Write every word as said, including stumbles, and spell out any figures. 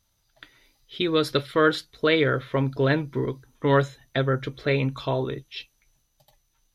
He was the first player from Glenbrook North ever to play in college.